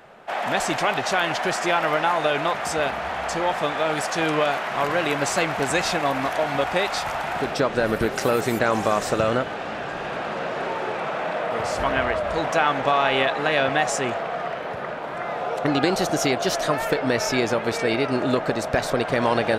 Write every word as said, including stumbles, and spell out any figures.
Messi trying to challenge Cristiano Ronaldo, not uh, too often those two uh, are really in the same position on the, on the pitch. Good job there, Madrid, closing down Barcelona. It's swung over, it's pulled down by uh, Leo Messi. And it'll be interesting to see just how fit Messi is, obviously. He didn't look at his best when he came on against